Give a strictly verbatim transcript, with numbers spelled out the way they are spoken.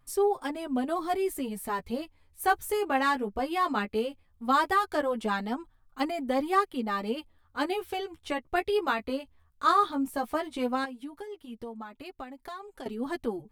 સુ અને મનોહરી સિંહ સાથે 'સબસે બડા રૂપૈયા' માટે 'વાદા કરો જાનમ' અને 'દરિયા કિનારે' અને ફિલ્મ 'ચટપટી' માટે 'આ હમસફર' જેવા યુગલ ગીતો માટે પણ કામ કર્યું હતું.